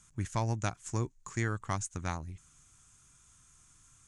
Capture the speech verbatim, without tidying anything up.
We followed that float clear across the valley.